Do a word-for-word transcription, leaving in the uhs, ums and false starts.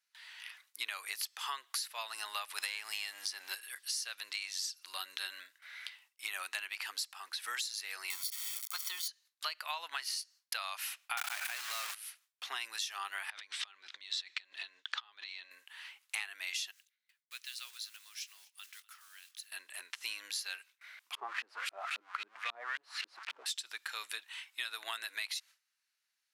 you know, it's punks falling in love with aliens in the seventies London, you know, then it becomes punks versus aliens. But there's, like all of my stuff, I, I love playing with genre, having fun with music and, and comedy and animation. But there's always an emotional undercurrent and, and themes that punk is a, a good virus as opposed to the COVID, you know, the one that makes